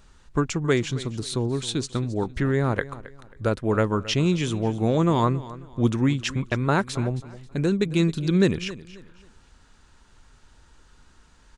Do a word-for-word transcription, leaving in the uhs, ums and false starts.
Perturbations of the solar system were periodic, that whatever changes were going on would reach a maximum and then begin to diminish.